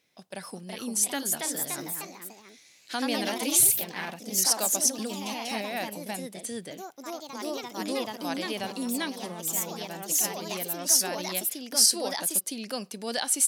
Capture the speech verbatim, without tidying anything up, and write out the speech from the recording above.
operationer är inställda, säger han. Han menar att risken är att det nu skapas långa köer och väntetider. Och då var det redan innan coronan väntetider i delar av Sverige och svårt att få tillgång till både assistans